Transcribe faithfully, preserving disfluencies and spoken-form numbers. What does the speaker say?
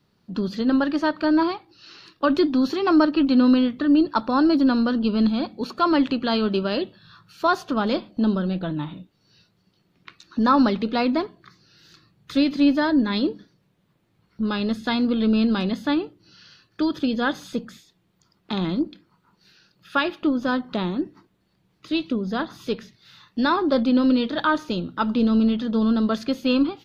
दूसरे नंबर के साथ करना है, और जो दूसरे नंबर के डिनोमिनेटर मीन अपॉन में जो नंबर गिवन है उसका मल्टीप्लाई और डिवाइड फर्स्ट वाले नंबर में करना है। Now multiplied them, three three jar nine, minus sign will remain minus sign, to three jar six and five twos are ten, three twos are six. Now the denominator are same. अब denominator दोनों numbers के same है,